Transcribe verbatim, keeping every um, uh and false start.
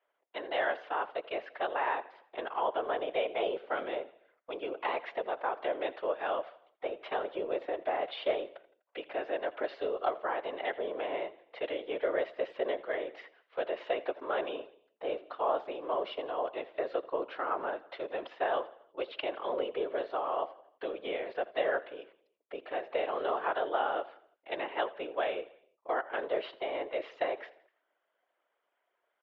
and their esophagus collapsed, and all the money they made from it, when you ask them about their mental health, they tell you it's in bad shape, because in the pursuit of riding every man till their uterus disintegrates for the sake of money, they've caused emotional and physical trauma to themselves, which can only be resolved through years of therapy, because they don't know how to love in a healthy way or understand that sex